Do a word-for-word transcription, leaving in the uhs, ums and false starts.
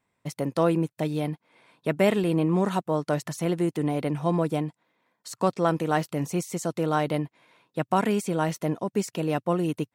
toimittajien ja Berliinin murhapoltoista selviytyneiden homojen, skotlantilaisten sissisotilaiden ja pariisilaisten opiskelijapoliitikkojen